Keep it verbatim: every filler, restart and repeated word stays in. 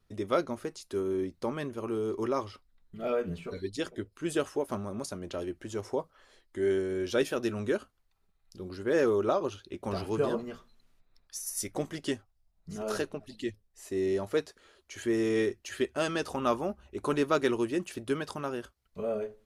Et des vagues, en fait, ils te, ils t'emmènent vers le, au large. Ah ouais, bien sûr. Ça veut dire que plusieurs fois, enfin moi, moi ça m'est déjà arrivé plusieurs fois, que j'aille faire des longueurs, donc je vais au large, et quand je T'arrives plus à reviens, revenir. c'est compliqué. C'est Ah ouais. très compliqué. C'est en fait, tu fais, tu fais un mètre en avant, et quand les vagues elles reviennent, tu fais deux mètres en arrière. Ouais, ouais.